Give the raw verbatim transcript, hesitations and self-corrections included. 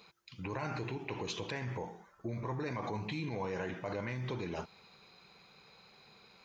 Durante tutto questo tempo, un problema continuo era il pagamento della